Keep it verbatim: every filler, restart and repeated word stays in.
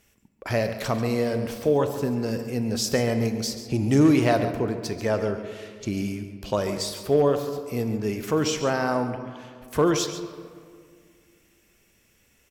had come in fourth in the in the standings. He knew he had to put it together. He placed fourth in the first round. First